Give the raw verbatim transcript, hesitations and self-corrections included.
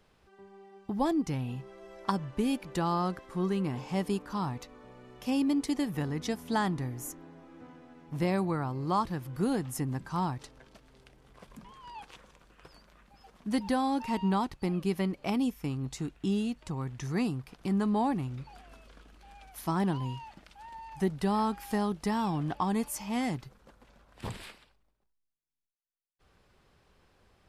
One day, a big dog pulling a heavy cart came into the village of Flanders. There were a lot of goods in the cart. The dog had not been given anything to eat or drink in the morning. Finally, the dog fell down on its head.